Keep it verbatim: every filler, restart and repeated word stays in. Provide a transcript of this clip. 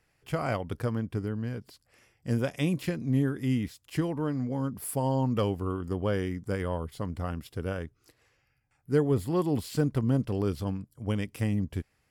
child to come into their midst. In the ancient Near East, children weren't fawned over the way they are sometimes today. There was little sentimentalism when it came to